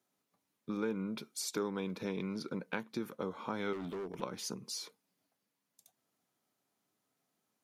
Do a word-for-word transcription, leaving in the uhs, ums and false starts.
Lind still maintains an active Ohio law license.